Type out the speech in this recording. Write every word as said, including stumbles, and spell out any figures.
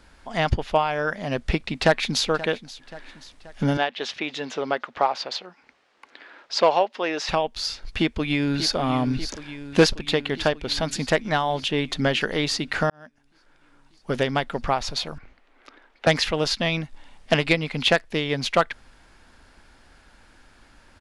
amplifier and a peak detection circuit, and then that just feeds into the microprocessor. So hopefully this helps people use, people um, use, people use this particular use, type of sensing technology to measure A C current with a microprocessor. Thanks for listening, and again, you can check the instructor